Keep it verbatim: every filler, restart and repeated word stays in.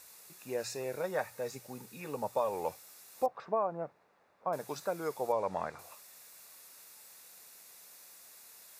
Ja se räjähtäisi kuin ilmapallo. Poks vaan ja aina kun sitä lyö kovalla mailalla.